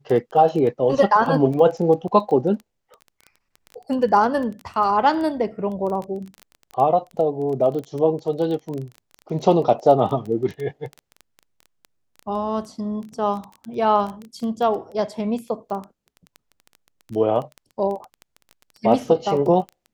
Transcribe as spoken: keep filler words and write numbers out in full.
개 까시겠다. 근데 어차피 답 못 나는, 맞힌 건 똑같거든? 근데 나는 다 알았는데 그런 거라고. 알았다고. 나도 주방 전자제품 근처는 갔잖아. 왜 그래? 아, 진짜. 야, 진짜, 야, 재밌었다. 뭐야? 어, 왔어, 재밌었다고. 친구?